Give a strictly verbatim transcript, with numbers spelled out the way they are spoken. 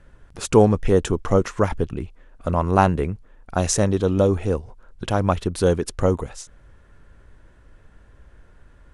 The storm appeared to approach rapidly, and on landing, I ascended a low hill that I might observe its progress.